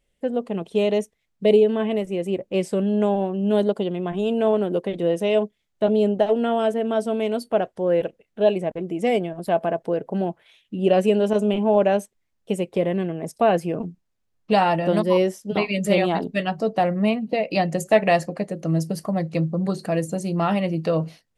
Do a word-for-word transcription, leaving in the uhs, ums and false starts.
es lo que no quieres, ver imágenes y decir, eso no, no es lo que yo me imagino, no es lo que yo deseo, también da una base más o menos para poder realizar el diseño, o sea, para poder como ir haciendo esas mejoras que se quieren en un espacio. Claro, no, Entonces, muy no, bien, sería me genial. suena totalmente. Y antes te agradezco que te tomes pues como el tiempo en buscar estas imágenes y todo.